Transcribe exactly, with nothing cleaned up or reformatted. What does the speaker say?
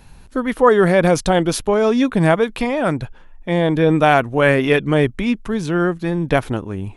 For before your head has time to spoil, you can have it canned, and in that way it may be preserved indefinitely.